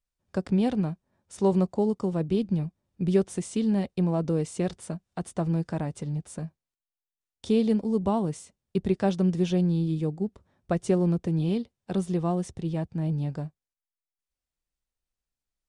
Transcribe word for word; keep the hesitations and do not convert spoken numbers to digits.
Как мерно, словно колокол в обедню, бьется сильное и молодое сердце отставной карательницы. Кейлин улыбалась, и при каждом движении ее губ по телу Натаниэль разливалась приятная нега.